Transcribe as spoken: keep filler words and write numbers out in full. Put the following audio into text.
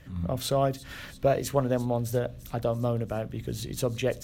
mm. offside. But it's one of them ones that I don't moan about because it's objective.